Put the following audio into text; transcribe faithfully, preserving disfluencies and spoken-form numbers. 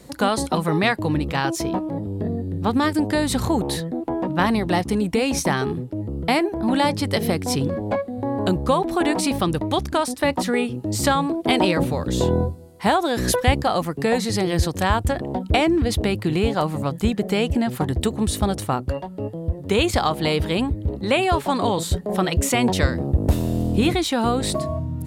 podcast over merkcommunicatie. Wat maakt een keuze goed? Wanneer blijft een idee staan? En hoe laat je het effect zien? Een co-productie van de Podcast Factory, Sam en Air Force. Heldere gesprekken over keuzes en resultaten en we speculeren over wat die betekenen voor de toekomst van het vak. Deze aflevering, Leo van Os van Accenture. Hier is je host,